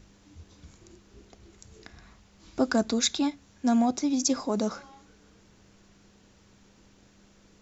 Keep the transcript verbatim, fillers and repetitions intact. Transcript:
покатушки на мотовездеходах